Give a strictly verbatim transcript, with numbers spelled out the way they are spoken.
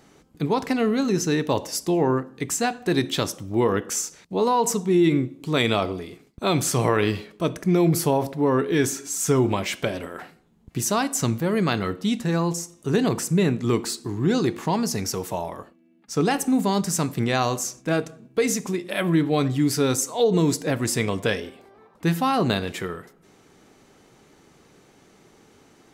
And what can I really say about the store, except that it just works, while also being plain ugly. I'm sorry, but GNOME software is so much better. Besides some very minor details, Linux Mint looks really promising so far. So let's move on to something else that basically everyone uses almost every single day. The file manager.